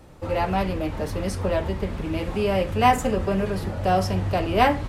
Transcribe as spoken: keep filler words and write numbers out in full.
Programa de alimentación escolar desde el primer día de clase, los buenos resultados en calidad.